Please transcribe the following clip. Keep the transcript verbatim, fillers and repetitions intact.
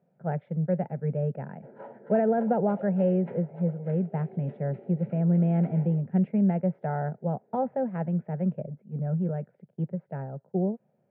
collection for the everyday guy. What I love about Walker Hayes is his laid-back nature. He's a family man, and being a country megastar while also having seven kids, you know he likes to keep his style cool